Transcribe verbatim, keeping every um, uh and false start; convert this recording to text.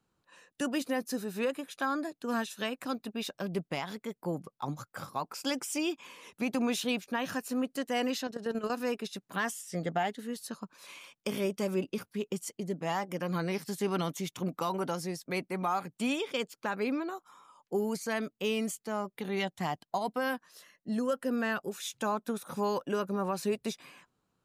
Du bist nicht zur Verfügung gestanden, du hast frei gehabt, du bist an den Bergen am Kraxeln gewesen, wie du mir schreibst, nein, ich habe mit der dänischen oder der norwegischen Presse, sind ja beide auf uns gekommen, reden, weil ich bin jetzt in den Bergen, dann habe ich das übernommen, es ist darum gegangen, dass uns mit dem Markt dich jetzt, glaube ich, immer noch aus dem Insta gerührt hat. Aber schauen wir auf Status Quo, schauen wir, was heute ist.